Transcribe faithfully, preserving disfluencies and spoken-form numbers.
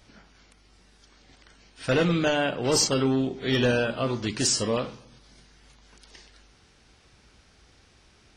فلما وصلوا إلى أرض كسرى